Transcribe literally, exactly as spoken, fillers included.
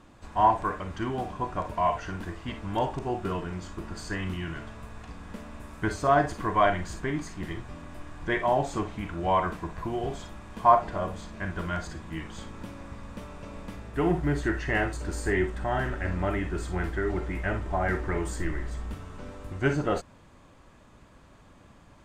offer a dual hookup option to heat multiple buildings with the same unit. Besides providing space heating, they also heat water for pools, hot tubs, and domestic use. Don't miss your chance to save time and money this winter with the Empire Pro Series. Visit us